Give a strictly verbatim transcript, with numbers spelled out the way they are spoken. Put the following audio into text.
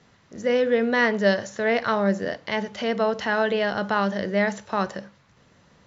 They remained three hours at table telling about their sport.